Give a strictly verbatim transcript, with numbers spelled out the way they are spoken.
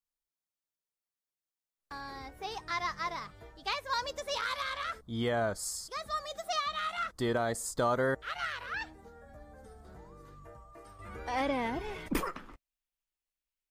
Uh, say ara ara. You guys want me to say ara ara? Yes. You guys want me to say ara ara? Did I stutter? Ara ara? Ara ara?